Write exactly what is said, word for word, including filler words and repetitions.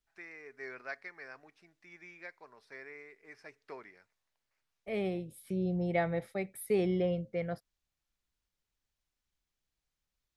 De, de verdad que me da mucha intriga conocer eh, esa historia. Ey, sí, mira, me fue excelente. Nos